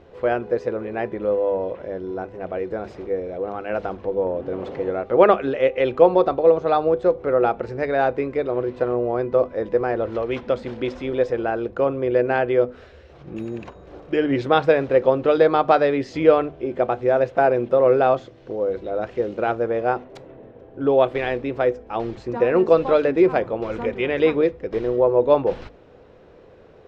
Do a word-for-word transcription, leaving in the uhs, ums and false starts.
Fue antes el Omni Knight y luego el Lancing Apparition, así que de alguna manera tampoco tenemos que llorar. Pero bueno, el, el combo tampoco lo hemos hablado mucho, pero la presencia que le da Tinker, lo hemos dicho en algún momento, el tema de los lobitos invisibles, el halcón milenario del Beastmaster, entre control de mapa, de visión y capacidad de estar en todos los lados, pues la verdad es que el draft de Vega, luego al final en teamfights, aun sin tener un control de teamfight como el que tiene Liquid, que tiene un wombo combo